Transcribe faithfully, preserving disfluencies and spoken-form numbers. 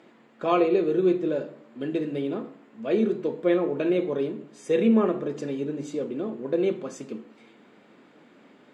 காலையில் வெறும் வயிற்றுல மெண்டு தின்னீங்கன்னா வயிறு தொப்பையெல்லாம் உடனே குறையும். செரிமான பிரச்சனை இருந்துச்சு அப்படின்னா உடனே பசிக்கும்.